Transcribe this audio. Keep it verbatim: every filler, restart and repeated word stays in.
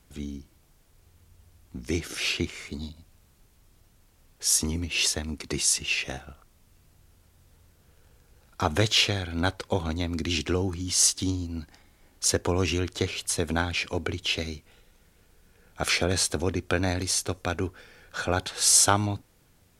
Ví, vy všichni, s nimiž jsem kdysi šel. A večer nad ohněm, když dlouhý stín se položil těžce v náš obličej a v šelest vody plné listopadu chlad samot